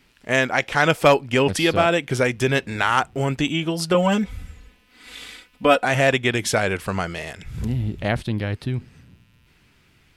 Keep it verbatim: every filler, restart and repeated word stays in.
And I kind of felt guilty That's about so- it because I didn't not want the Eagles to win. But I had to get excited for my man. Yeah, Afton guy, too.